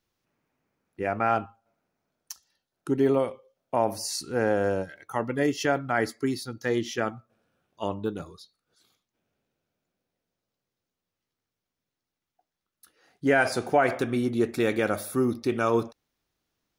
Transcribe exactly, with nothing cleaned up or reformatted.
Yeah, man. Good deal of uh, carbonation, nice presentation on the nose. Yeah, so quite immediately I get a fruity note.